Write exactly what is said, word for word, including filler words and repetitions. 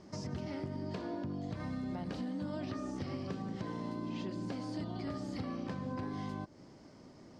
ce qu'elle a. Maintenant je sais, je sais ce que c'est.